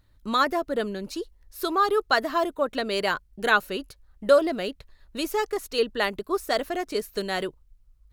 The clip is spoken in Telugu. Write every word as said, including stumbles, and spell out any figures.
మాదాపురం నుంచి సుమారు పదహారు కోట్ల మేర గ్రాఫైట్, డోలమైట్ విశాఖ స్టీల్ ప్లాంటుకు సరఫరా చేస్తున్నారు.